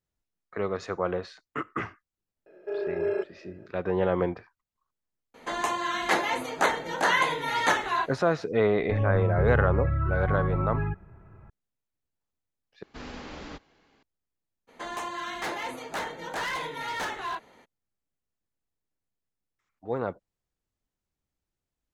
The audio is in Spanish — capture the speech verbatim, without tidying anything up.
Creo que sé cuál es. Sí, sí, sí, la tenía en la mente. Esa es, eh, es la de la guerra, ¿no? La guerra de Vietnam. Sí. Buena